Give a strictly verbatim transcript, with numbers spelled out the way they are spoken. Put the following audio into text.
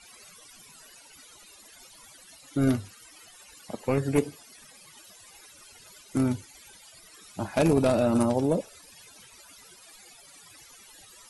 امم كويس جدا. امم حلو ده انا والله.